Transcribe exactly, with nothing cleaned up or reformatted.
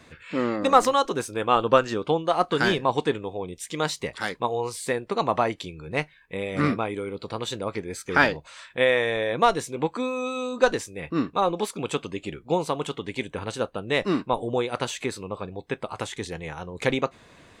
うん、で、まあその後ですね、まああのバンジーを飛んだ後に、はい、まあホテルの方に着きまして、はい、まあ温泉とか、まあバイキングね、えー、うん、まあいろいろと楽しんだわけですけれども、はい、えー、まあですね、僕がですね、うん、まああのボス君もちょっとできる、ゴンさんもちょっとできるって話だったんで、うん、まあ重いアタッシュケースの中に持ってったアタッシュケースじゃねえや、あのキャリーバッグ